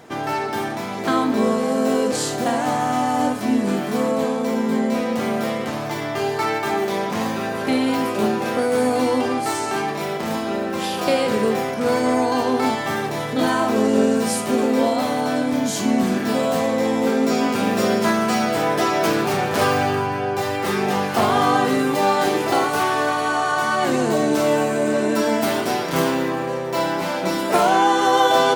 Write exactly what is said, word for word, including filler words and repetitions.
How much have you grown? Pink and pearls, little girl, flowers the ones you know. Are you on fire?